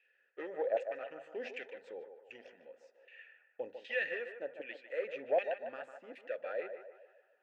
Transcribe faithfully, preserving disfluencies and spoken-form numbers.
irgendwo erstmal nach einem Frühstück und so suchen muss. Und hier hilft natürlich A G eins massiv dabei,